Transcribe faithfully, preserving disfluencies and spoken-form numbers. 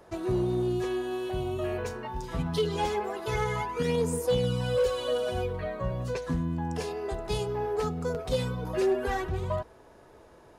Y le voy a decir que no tengo con quién jugar.